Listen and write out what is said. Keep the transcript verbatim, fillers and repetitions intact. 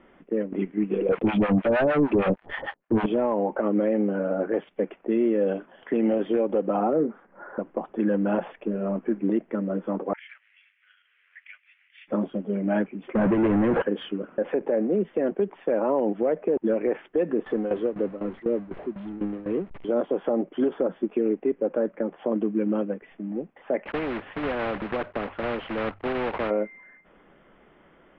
au début de la deuxième vague, les gens ont quand même euh, respecté euh, les mesures de base, porter le masque en public comme dans les endroits de deux mètres, puis se laver les mains très souvent. Cette année, c'est un peu différent. On voit que le respect de ces mesures de base-là a beaucoup diminué. Les gens se sentent plus en sécurité peut-être quand ils sont doublement vaccinés. Ça crée aussi un droit de passage là, pour... Euh,